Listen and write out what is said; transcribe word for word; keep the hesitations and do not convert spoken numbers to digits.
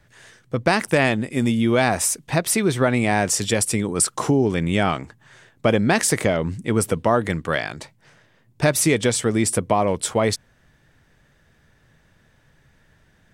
But back then, in the U S, Pepsi was running ads suggesting it was cool and young. But in Mexico, it was the bargain brand. Pepsi had just released a bottle twice